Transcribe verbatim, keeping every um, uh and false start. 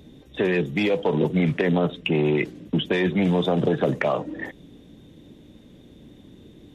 se desvía por los mil temas que ustedes mismos han resaltado.